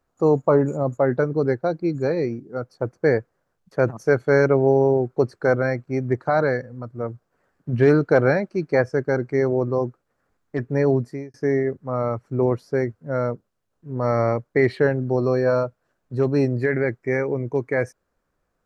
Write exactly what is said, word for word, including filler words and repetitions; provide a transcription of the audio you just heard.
तो पल, पलटन को देखा कि गए छत पे। छत हाँ। से फिर वो कुछ कर रहे हैं कि दिखा रहे हैं, मतलब ड्रिल कर रहे हैं कि कैसे करके वो लोग इतने ऊंची से फ्लोर से पेशेंट बोलो या जो भी इंजर्ड व्यक्ति है उनको कैसे